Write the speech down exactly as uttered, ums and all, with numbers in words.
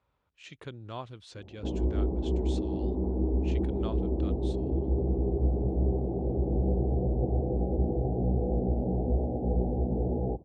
She could not have said yes to that, Mister Saul. She could not have done so.